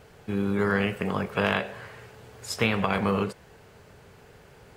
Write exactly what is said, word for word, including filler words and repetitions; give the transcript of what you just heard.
or anything like that. Standby modes.